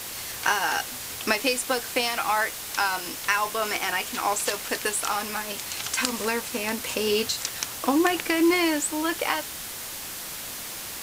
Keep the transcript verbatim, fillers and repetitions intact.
uh, my Facebook fan art um, album, and I can also put this on my Tumblr fan page. Oh my goodness, look at